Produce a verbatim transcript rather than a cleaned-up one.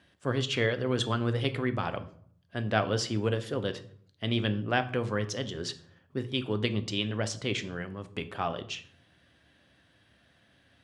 For his chair there was one with a hickory bottom, and doubtless he would have filled it, and even lapped over its edges, with equal dignity in the recitation room of Big College.